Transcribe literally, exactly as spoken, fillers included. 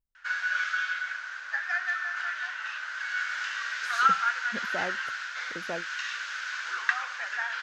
Sí, exacto, exacto.